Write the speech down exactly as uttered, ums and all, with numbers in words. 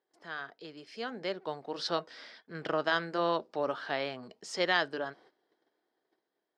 Esta edición del concurso Rodando por Jaén será durante